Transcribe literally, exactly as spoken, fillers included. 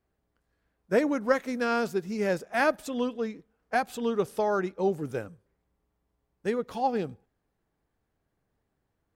They would recognize that he has absolutely, absolute authority over them. They would call him